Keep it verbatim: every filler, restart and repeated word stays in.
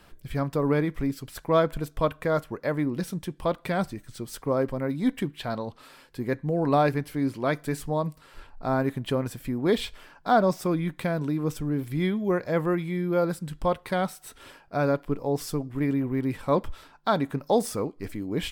If you haven't already, please subscribe to this podcast wherever you listen to podcasts. You can subscribe on our YouTube channel to get more live interviews like this one. And you can join us if you wish. And also you can leave us a review wherever you uh, listen to podcasts. Uh, that would also really, really help. And you can also, if you wish,